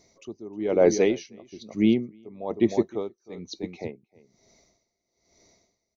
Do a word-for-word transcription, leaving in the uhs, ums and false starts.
to the realization of his dream, the more difficult things became.